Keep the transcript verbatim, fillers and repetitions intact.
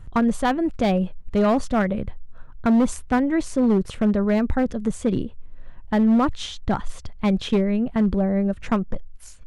On the seventh day they all started, amidst thunderous salutes from the ramparts of the city, and much dust, and cheering and blaring of trumpets.